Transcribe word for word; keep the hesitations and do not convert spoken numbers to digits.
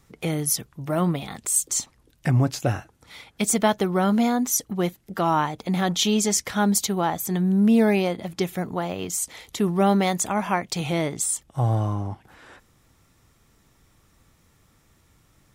is romanced. And what's that? It's about the romance with God and how Jesus comes to us in a myriad of different ways to romance our heart to His. Oh,